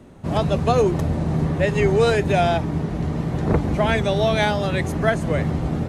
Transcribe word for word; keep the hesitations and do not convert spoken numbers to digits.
on the boat than you would uh, trying the Long Island Expressway.